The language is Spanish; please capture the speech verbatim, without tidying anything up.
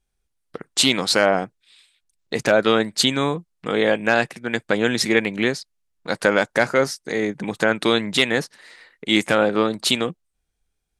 Chino, o sea, estaba todo en chino, no había nada escrito en español, ni siquiera en inglés. Hasta las cajas eh, te mostraban todo en yenes y estaba todo en chino.